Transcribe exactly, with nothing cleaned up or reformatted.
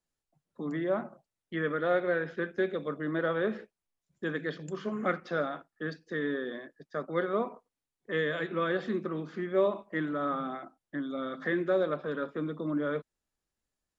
tu día y de verdad agradecerte que por primera vez, desde que se puso en marcha este, este acuerdo, eh, lo hayas introducido en la, en la agenda de la Federación de Comunidades